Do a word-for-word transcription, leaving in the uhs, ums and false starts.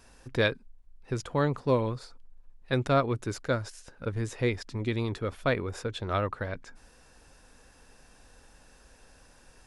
looked at his torn clothes and thought with disgust of his haste in getting into a fight with such an autocrat.